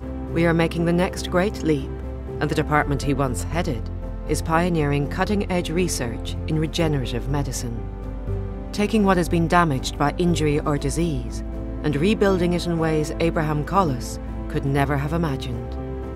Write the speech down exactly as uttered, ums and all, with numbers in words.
We are making the next great leap, and the department he once headed is pioneering cutting-edge research in regenerative medicine. Taking what has been damaged by injury or disease and rebuilding it in ways Abraham Collis could never have imagined.